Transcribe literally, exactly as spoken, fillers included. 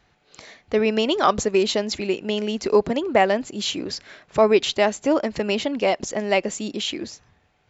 The remaining observations relate mainly to opening balance issues, for which there are still information gaps and legacy issues.